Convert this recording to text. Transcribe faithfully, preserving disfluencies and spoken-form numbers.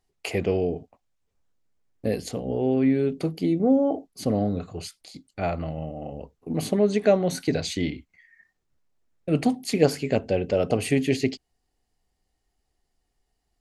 けど、で、そういう時も、その音楽を好き、あの、その時間も好きだし、でもどっちが好きかって言われたら、多分集中してき